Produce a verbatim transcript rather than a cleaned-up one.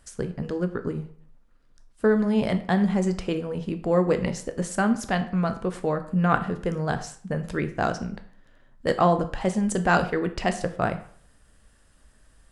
and deliberately. Firmly and unhesitatingly he bore witness that the sum spent a month before could not have been less than three thousand, that all the peasants about here would testify.